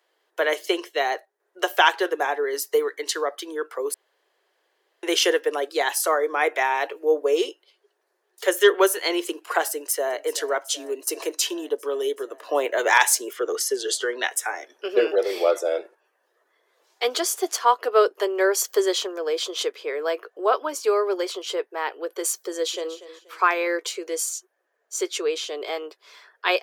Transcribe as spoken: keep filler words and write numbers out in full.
But I think that the fact of the matter is they were interrupting your process. They should have been like, yeah, sorry, my bad, we'll wait. Because there wasn't anything pressing to interrupt you and to continue to belabor the point of asking for those scissors during that time. Mm-hmm. There really wasn't. And just to talk about the nurse-physician relationship here, like, what was your relationship, Matt, with this physician prior to this situation? And I,